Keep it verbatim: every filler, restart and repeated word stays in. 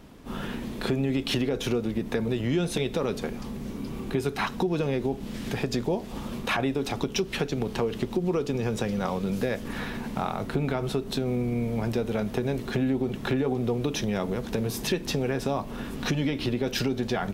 근육의 길이가 줄어들기 때문에 유연성이 떨어져요. 그래서 다 구부정해지고 다리도 자꾸 쭉 펴지 못하고 이렇게 구부러지는 현상이 나오는데 아, 근감소증 환자들한테는 근력, 근력 운동도 중요하고요. 그다음에 스트레칭을 해서 근육의 길이가 줄어들지 않게